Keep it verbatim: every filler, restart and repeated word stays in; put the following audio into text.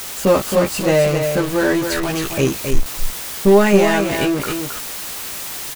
Thought for today, February twenty-eighth. Who I am in